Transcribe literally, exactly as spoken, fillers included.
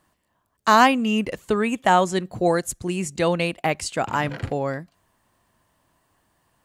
I need three thousand quartz. Please donate extra. I'm poor.